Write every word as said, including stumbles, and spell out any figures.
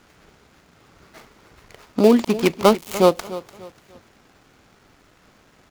мультики про счет